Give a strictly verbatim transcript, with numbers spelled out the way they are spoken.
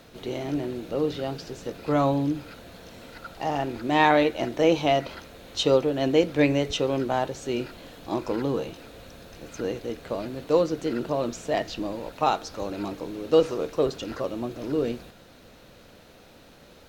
in, and those youngsters had grown and married, and they had children, and they'd bring their children by to see Uncle Louie. That's what they'd call him. But those that didn't call him Satchmo, or Pops called him Uncle Louie. Those that were close to him called him Uncle Louie.